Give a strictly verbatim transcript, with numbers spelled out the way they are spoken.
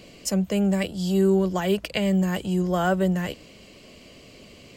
something that you like and that you love and that